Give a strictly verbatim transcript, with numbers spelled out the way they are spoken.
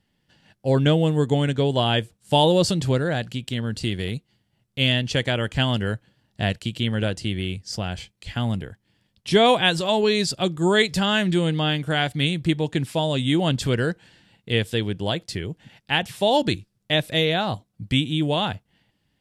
or know when we're going to go live, follow us on Twitter at GeekGamerTV and check out our calendar at geekgamer.tv slash calendar. Joe, as always, a great time doing Minecraft Me. People can follow you on Twitter if they would like to at Falby, F A L B E Y.